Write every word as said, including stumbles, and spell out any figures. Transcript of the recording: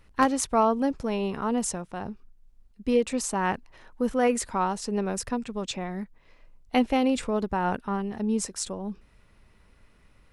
Ada sprawled limply on a sofa. Beatrice sat, with legs crossed in the most comfortable chair, and Fanny twirled about on a music stool.